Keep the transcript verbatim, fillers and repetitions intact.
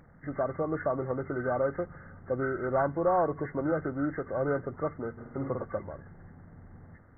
इस कार्यक्रम में शामिल होने के लिए जा रहे थे, तभी रामपुरा और कुशमनिया के बीच एक अनियंत्रित ट्रक ने इन पर टक्कर मारी।